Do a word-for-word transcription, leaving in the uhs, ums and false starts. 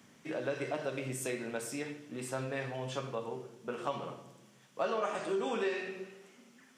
الذي أتى به السيد المسيح اللي سماه هون شبهه بالخمرة، وقال له رح تقولوا لي